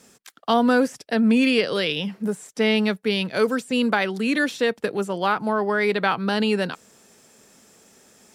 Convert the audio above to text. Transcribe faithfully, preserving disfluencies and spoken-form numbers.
Almost immediately, the sting of being overseen by leadership that was a lot more worried about money than